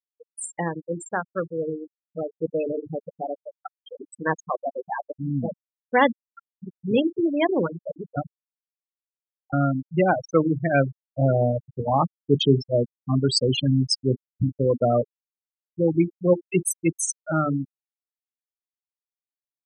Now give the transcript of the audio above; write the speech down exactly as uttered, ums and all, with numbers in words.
um, insufferably like debating hypothetical questions, and that's how that happened. Mm. But Fred, name some of the other ones that you saw. Um, yeah, so we have uh, Block, which is like conversations with people about. Well, we well, it's it's um,